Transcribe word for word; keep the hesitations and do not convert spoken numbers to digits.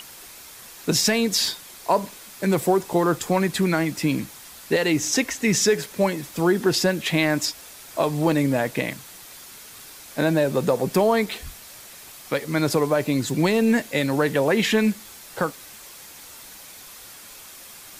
The Saints up in the fourth quarter, twenty-two nineteen. They had a sixty-six point three percent chance of winning that game. And then they had the double doink. Minnesota Vikings win in regulation. Kirk